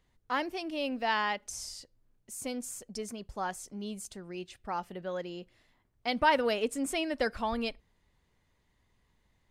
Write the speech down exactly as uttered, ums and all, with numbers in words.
I'm thinking that since Disney Plus needs to reach profitability, and by the way, it's insane that they're calling it